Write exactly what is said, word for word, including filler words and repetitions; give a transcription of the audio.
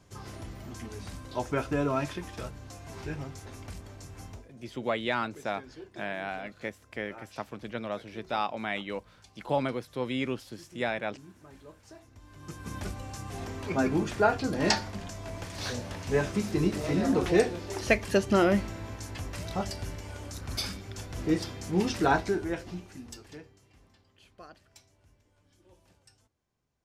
Offerte ero anche chat. Sì, no? Disuguaglianza eh, che, che, che sta fronteggiando la società, o meglio, di come questo virus stia in realtà. Mijn Wurstplatte, ne? Wer bitte nicht filmen, okay? Sag das neu. Was? Das Wurstplatte, wer nicht filmen, okay? Spart.